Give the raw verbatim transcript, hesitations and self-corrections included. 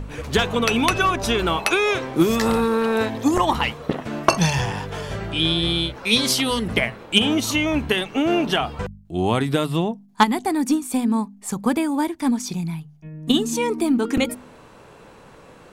じゃあこの芋焼酎のううーウーロンハイ。い飲酒運転飲酒運転うんじゃ終わりだぞ。あなたの人生もそこで終わるかもしれない。飲酒運転撲滅。